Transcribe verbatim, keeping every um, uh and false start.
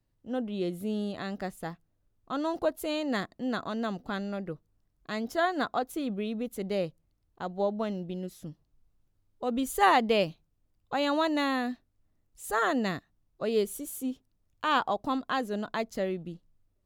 no do yɛ zinn ankasa. Ɔno nkotsee na na ɔnam kwan no do. Ankyɛre na ɔtee biribi te dɛ aboɔbɔne bi no su. Obisaa dɛ, ɔyɛ hwana? Saa na ɔyɛ sisi a ɔkɔm adze no akyɛre bi.